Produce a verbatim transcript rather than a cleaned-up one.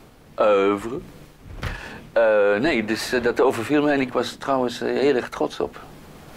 Oeuvre. Uh, nee, dus uh, dat overviel me en ik was er trouwens uh, heel erg trots op.